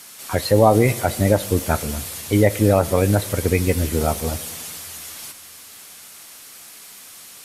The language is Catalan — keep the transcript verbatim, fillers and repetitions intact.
El seu avi es nega a escoltar-la, ella crida a les balenes perquè vinguin a ajudar-la.